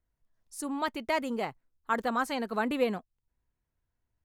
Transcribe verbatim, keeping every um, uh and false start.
சும்மா திட்டாதீங்க. அடுத்த மாசம் எனக்கு வண்டி வேணும்.